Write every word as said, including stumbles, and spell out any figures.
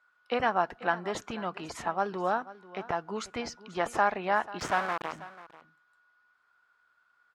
Erabat klandestinoki zabaldua eta guztiz jazarria izan arren.